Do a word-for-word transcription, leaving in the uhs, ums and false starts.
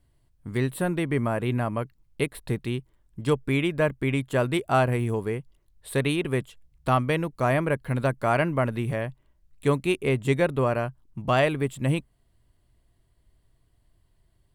Wilson ਦੀ ਬਿਮਾਰੀ ਨਾਮਕ ਇੱਕ ਸਥਿਤੀ ਜੋ ਪੀੜ੍ਹੀ ਦਰ ਪੀੜ੍ਹੀ ਚੱਲਦੀ ਆ ਰਹੀ ਹੋਵੇ, ਸਰੀਰ ਵਿੱਚ ਤਾਂਬੇ ਨੂੰ ਕਾਇਮ ਰੱਖਣ ਦਾ ਕਾਰਨ ਬਣਦੀ ਹੈ ਕਿਉਂਕਿ ਇਹ ਜਿਗਰ ਦੁਆਰਾ ਬਾਇਲ ਵਿੱਚ ਨਹੀਂ।